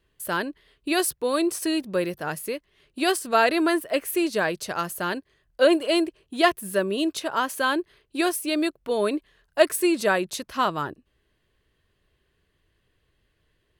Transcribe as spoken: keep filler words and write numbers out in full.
سَن یۄس پونٛدٕ سۭتۍ بٔرتھ آسہِ یۄس وارِ منٛز أکسٕے جایہِ چھِ آسان أنٛدۍ أنٛدۍ یَتھ زٔمیٖن چھِ آسان یۄس ییٚمیُک پوٚنٛدۍ أکسٕے جایہِ چھِ تھاوان۔